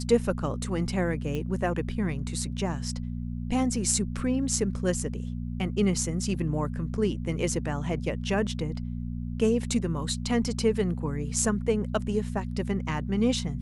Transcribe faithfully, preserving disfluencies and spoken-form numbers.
difficult to interrogate without appearing to suggest. Pansy's supreme simplicity, and innocence even more complete than Isabel had yet judged it, gave to the most tentative inquiry something of the effect of an admonition.